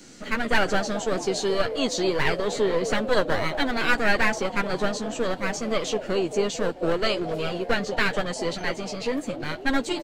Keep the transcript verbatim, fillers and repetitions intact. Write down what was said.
他们家的专升硕其实一直以来都是香饽饽啊。那么呢，阿德莱大学他们的专升硕的话，现在也是可以接受国内五年一贯制大专的学生来进行申请的。那么具体